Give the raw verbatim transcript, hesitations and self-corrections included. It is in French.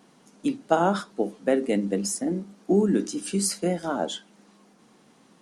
Il part pour Bergen-Belsen où le typhus fait rage.